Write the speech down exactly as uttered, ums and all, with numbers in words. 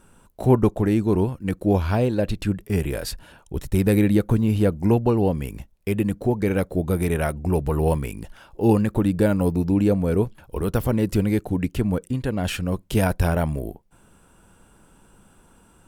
Kũndũ kũrĩ igũrũ nĩkuo high latitude areas gũtiteithagĩrĩria kũnyihia global warming, ĩndĩ nĩ kuongerera kuongagĩrĩra global warming. Ũũ nĩ kũringana na ũthuthuria mwerũ ũrĩa ũtabanĩtio nĩ gĩkundi kĩmwe international kĩa ataaramu.